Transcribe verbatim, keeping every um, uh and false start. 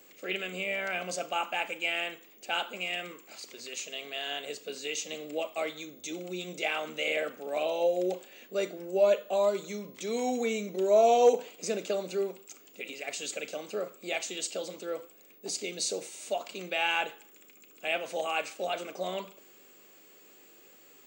Freedom him here. I almost have bot back again. Topping him. His positioning, man. His positioning. What are you doing down there, bro? Like, what are you doing, bro? He's going to kill him through. Dude, he's actually just going to kill him through. He actually just kills him through. This game is so fucking bad. I have a full Hodge. Full Hodge on the clone.